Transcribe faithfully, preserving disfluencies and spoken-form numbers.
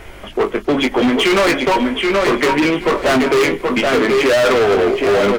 transporte público. Menciono esto, menciono porque es bien importante diferenciar o, o